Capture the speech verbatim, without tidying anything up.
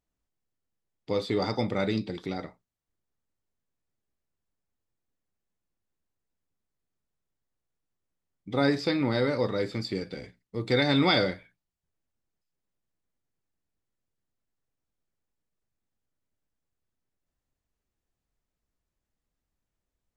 Pues si vas a comprar Intel, claro. Ryzen nueve o Ryzen siete. ¿O quieres el nueve?